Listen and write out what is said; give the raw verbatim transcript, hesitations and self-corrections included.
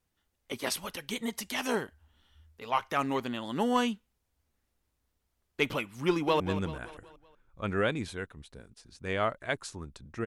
And guess what? They're getting it together. They locked down Northern Illinois. They play really well. In the matter, under any circumstances, they are excellent to drink.